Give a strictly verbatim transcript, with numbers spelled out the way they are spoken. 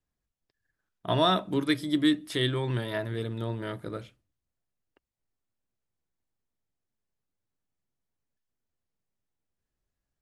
Ama buradaki gibi şeyli olmuyor yani verimli olmuyor o kadar.